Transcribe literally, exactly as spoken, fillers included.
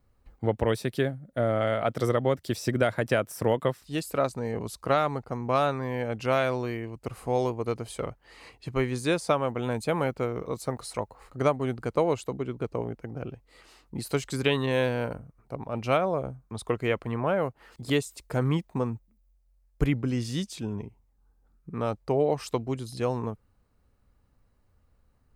вопросики. От разработки всегда хотят сроков. Есть разные вот скрамы, канбаны, аджайлы, waterfall'ы, вот это все. Типа везде самая больная тема — это оценка сроков. Когда будет готово, что будет готово и так далее. И с точки зрения там аджайла, насколько я понимаю, есть коммитмент приблизительный на то, что будет сделано.